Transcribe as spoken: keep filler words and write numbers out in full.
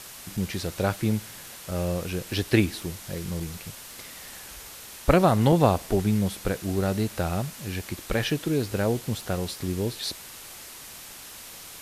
či sa trafím, že, že tri sú hej, novinky. Prvá nová povinnosť pre úrad je tá, že keď prešetruje zdravotnú starostlivosť